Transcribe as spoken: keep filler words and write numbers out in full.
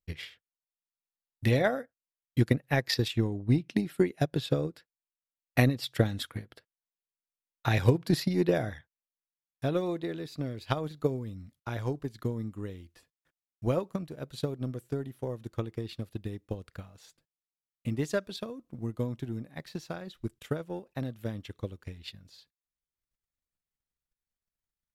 ish. There, you can access your weekly free episode and its transcript. I hope to see you there. Hello, dear listeners. How's it going? I hope it's going great. Welcome to episode number thirty-four of the Collocation of the Day podcast. In this episode, we're going to do an exercise with travel and adventure collocations.